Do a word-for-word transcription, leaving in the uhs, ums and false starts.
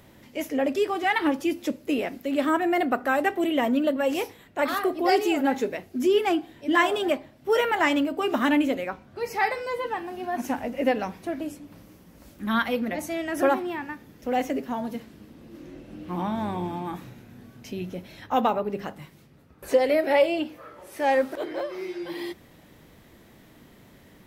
इस लड़की को जो है ना हर चीज चुभती है, तो यहाँ पे मैंने बकायदा पूरी लाइनिंग लगवाई है ताकि इसको कोई चीज ना चुभे। जी नहीं, लाइनिंग है, पूरे में लाइनिंग है, कोई बहाना नहीं चलेगा। कोई शर्ट अंदर से पहनूंगी बस। अच्छा इधर लाओ छोटी सी। हाँ एक मिनट, थोड़ा नहीं आना, थोड़ा ऐसे दिखाओ मुझे। हाँ ठीक है, और बाबा को दिखाते हैं। चलिए भाई सर